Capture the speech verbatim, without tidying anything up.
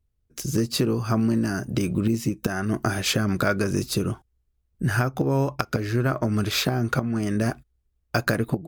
z'ekiro hamwe na digurizi itaano aha shaaha mukaaga z'ekiro. Nihakubaho akajura omu rushanka mwenda akarikuguruka.